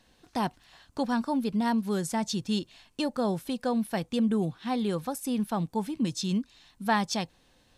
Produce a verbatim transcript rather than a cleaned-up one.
phức tạp, Cục Hàng không Việt Nam vừa ra chỉ thị yêu cầu phi công phải tiêm đủ hai liều vaccine phòng covid mười chín và trải